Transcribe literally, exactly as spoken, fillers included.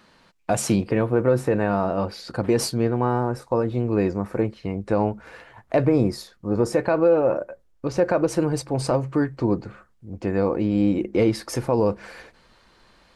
Assim, que nem eu falei pra você, né? Eu acabei assumindo uma escola de inglês, uma franquia. Então, é bem isso. Você acaba, você acaba sendo responsável por tudo, entendeu? E é isso que você falou.